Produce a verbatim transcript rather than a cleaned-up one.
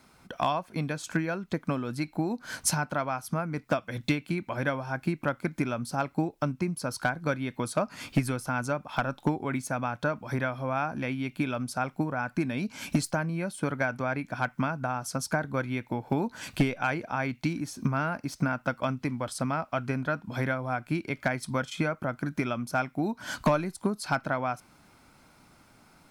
Of industrial टेक्नोलोजीको छात्रावासमा मृत भेटिएकी भैरवाहकी प्रकृति लम्सालको अन्तिम संस्कार गरिएको छ। हिजो साँझ भारतको ओडिसाबाट भैरवा ल्याइएकी लम्सालको राति नै स्थानीय स्वर्गद्वारी घाटमा दाह संस्कार गरिएको हो। केआईआईटीमा स्नातक अन्तिम वर्षमा अध्ययनरत भैरवाहकी एक्काइस वर्षीय प्रकृति लम्सालको कलेजको छात्रावास